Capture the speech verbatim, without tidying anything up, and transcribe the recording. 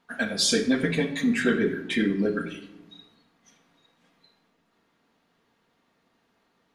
and a significant contributor to liberty.